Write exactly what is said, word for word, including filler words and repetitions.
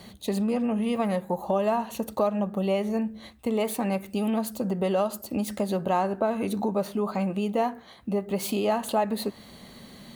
čezmerno uživanje alkohola, sladkorna bolezen, telesna neaktivnost, debelost, nizka izobrazba, izguba sluha in vida, depresija, slabi so...